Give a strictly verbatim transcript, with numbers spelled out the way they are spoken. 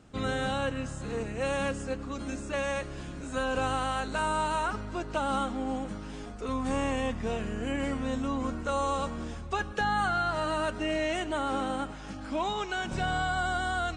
मैं से खुद से जरा लापता हूँ, तुम्हें घर मिलूं तो बता देना, खो न जा